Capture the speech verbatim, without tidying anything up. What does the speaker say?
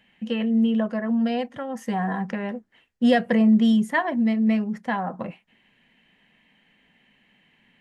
que ni lo que era un metro, o sea, nada que ver. Y aprendí, ¿sabes? Me, me gustaba, pues.